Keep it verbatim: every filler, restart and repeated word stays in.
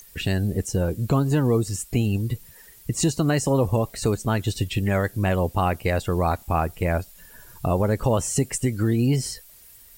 version. It's a Guns N' Roses themed. It's just a nice little hook, so it's not just a generic metal podcast or rock podcast. Uh, what I call a six degrees.